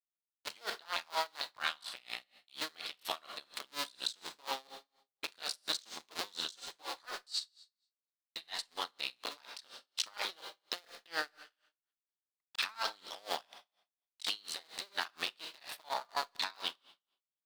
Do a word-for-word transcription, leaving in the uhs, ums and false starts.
if you're a diehard Matt Browns fan, you're making fun of them for losing the Super Bowl because the Super Bowl, losing the Super Bowl hurts. And that's one thing, but like to try to, they're, they're piling on teams that did not make it that far, or piling